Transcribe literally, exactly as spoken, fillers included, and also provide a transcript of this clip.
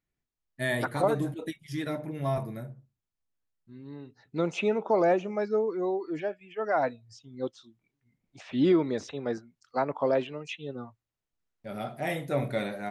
É, e cada Acorda? dupla tem que girar para um lado, né? Hum, não tinha no colégio, mas eu, eu, eu já vi jogarem, assim, em outros, em filme, assim, mas lá no colégio não tinha, não. Aham. É, então, cara,